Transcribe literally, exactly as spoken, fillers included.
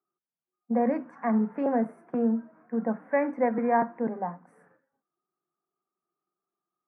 The rich and the famous came to the French Riviera to relax.